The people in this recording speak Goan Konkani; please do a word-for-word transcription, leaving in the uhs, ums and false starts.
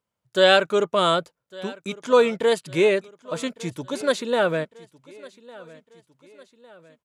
तयार करपांत तूं इतलो इंट्रॅस्ट घेत अशें चिंतूंकच नाशिल्लें हावें.